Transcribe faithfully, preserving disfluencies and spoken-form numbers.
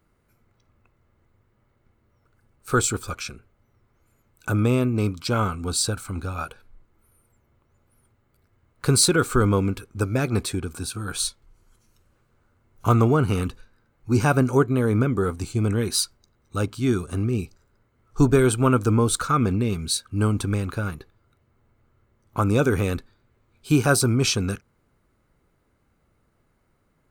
First reflection. A man named John was sent from God. Consider for a moment the magnitude of this verse. On the one hand, we have an ordinary member of the human race, like you and me, who bears one of the most common names known to mankind. On the other hand, he has a mission that